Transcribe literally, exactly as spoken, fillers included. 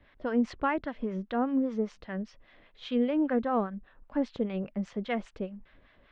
So in spite of his dumb resistance, she lingered on, questioning and suggesting.